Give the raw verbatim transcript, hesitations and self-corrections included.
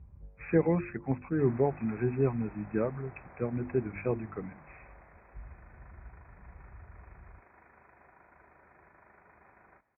Cerros est construit au bord d'une rivière navigable qui permettait de faire du commerce.